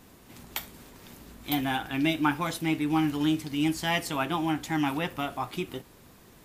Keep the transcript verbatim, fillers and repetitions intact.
And uh, I may, my horse may be wanting to lean to the inside, so I don't want to turn my whip up. I'll keep it